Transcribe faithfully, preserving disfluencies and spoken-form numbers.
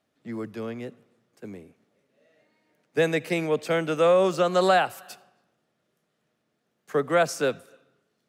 You are doing it to me. Then the king will turn to those on the left, progressive,